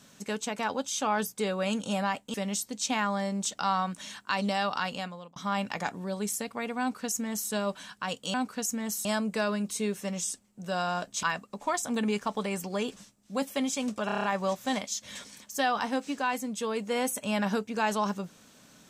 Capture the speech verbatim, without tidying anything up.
Go check out what Char's doing, and I finished the challenge. Um, I know I am a little behind. I got really sick right around Christmas, so I am around Christmas. I am going to finish the challenge. Of course, I'm going to be a couple days late with finishing, but I will finish. So I hope you guys enjoyed this, and I hope you guys all have a